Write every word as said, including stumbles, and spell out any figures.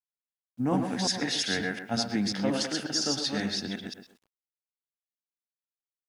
Norfolk's history has been closely associated